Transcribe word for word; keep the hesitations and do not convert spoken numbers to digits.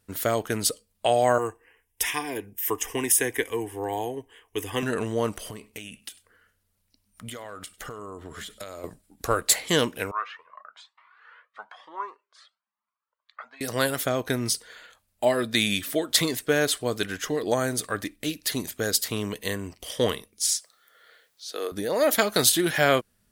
And Falcons are tied for twenty-second overall with one hundred one point eight yards per uh, per attempt in rushing yards. For points, the Atlanta Falcons are the fourteenth best, while the Detroit Lions are the eighteenth best team in points. So the Atlanta Falcons do have